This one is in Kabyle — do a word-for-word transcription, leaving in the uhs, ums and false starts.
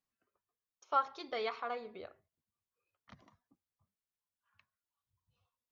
Ṭṭfeɣ-k-id a yaḥṛaymi!